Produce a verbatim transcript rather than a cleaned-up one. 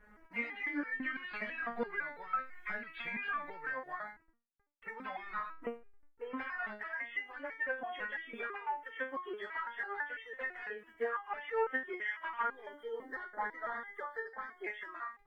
你这个人就是财上过不了关，还是情上过不了关，听不懂啊？明白了，当然师傅，那这个同学就是以后就是不阻止发生了，就是在家里自己好好修自己，好好念经，那把这个二十九岁的关节是吗？